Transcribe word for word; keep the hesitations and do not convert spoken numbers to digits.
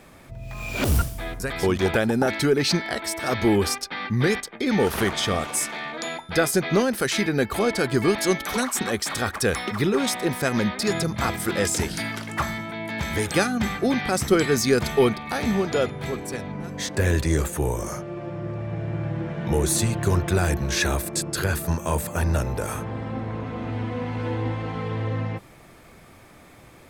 Hol dir deinen natürlichen Extra-Boost mit Immofit-Shots. Das sind neun verschiedene Kräuter-, Gewürz- und Pflanzenextrakte, gelöst in fermentiertem Apfelessig. Vegan, unpasteurisiert und hundert Prozent. Stell dir vor, Musik und Leidenschaft treffen aufeinander.